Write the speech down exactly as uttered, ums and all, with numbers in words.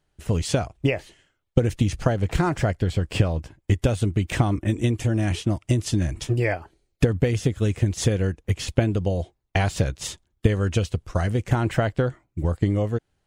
fully so. Yes. But if these private contractors are killed, it doesn't become an international incident. Yeah. They're basically considered expendable assets. They were just a private contractor working over